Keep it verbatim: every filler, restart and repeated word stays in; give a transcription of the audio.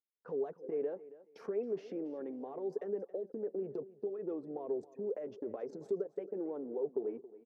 collect data, train machine learning models, and then ultimately deploy those models to edge devices so that they can run locally